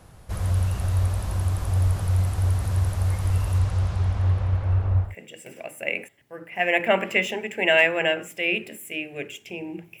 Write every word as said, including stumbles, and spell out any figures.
Could just as well say we're having a competition between Iowa and Iowa State to see which team